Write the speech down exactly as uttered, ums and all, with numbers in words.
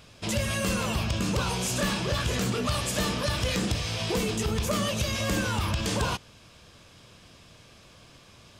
We do it for you.